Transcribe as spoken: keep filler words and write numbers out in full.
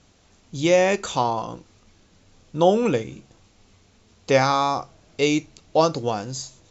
也看农历 there are eight odd ones